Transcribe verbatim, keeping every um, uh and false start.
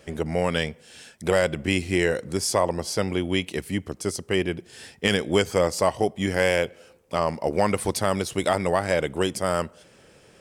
And good morning. Glad to be here this Solemn Assembly Week. If you participated in it with us, I hope you had um, a wonderful time this week. I know I had a great time.